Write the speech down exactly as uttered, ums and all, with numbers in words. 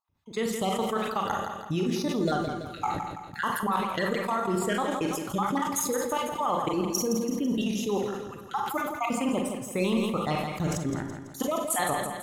Just settle for a car. You should love your car. That's why every car we sell is CarMax certified quality, so you can be sure. Upfront pricing is the same for every customer. So don't settle.